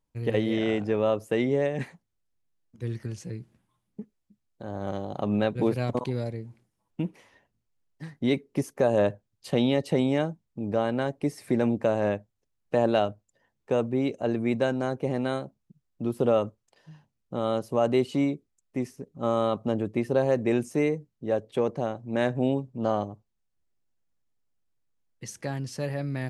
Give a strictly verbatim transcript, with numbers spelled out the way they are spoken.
क्या अरे ये यार, जवाब सही है? बिल्कुल सही। आ, अब मैं चलो फिर पूछता आपकी बारी। हूँ। ये किसका है? छैया छैया गाना किस फिल्म का है? पहला, कभी अलविदा ना कहना। दूसरा, अ, स्वदेशी। तीस अ, अपना जो तीसरा है, दिल से। या चौथा, मैं हूं ना। इसका आंसर है मैं